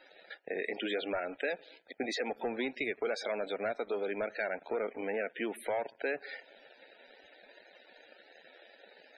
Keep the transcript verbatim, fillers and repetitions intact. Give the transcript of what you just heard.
eh, entusiasmante, e quindi siamo convinti che quella sarà una giornata dove rimarcare ancora in maniera più forte